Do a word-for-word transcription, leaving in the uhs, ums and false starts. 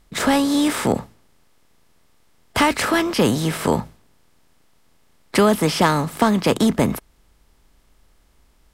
穿衣服，他穿着衣服。桌子上放着一本